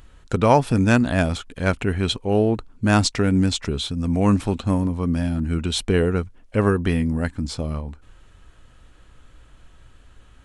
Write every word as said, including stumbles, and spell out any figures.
Godolphin then asked after his old master and mistress in the mournful tone of a man who despaired of ever being reconciled.